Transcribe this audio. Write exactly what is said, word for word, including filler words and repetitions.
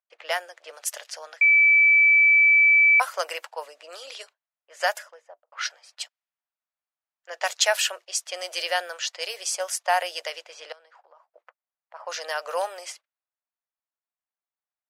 стеклянных демонстрационных. Пахло грибковой гнилью и затхлой заброшенностью. На торчавшем из стены деревянном штыре висел старый ядовито-зеленый хула-хуп, похожий на огромный спин.